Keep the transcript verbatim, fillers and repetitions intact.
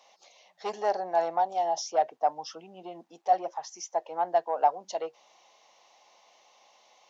Hitlerren Alemania naziak eta Mussoliniren Italia fascistak emandako laguntzarek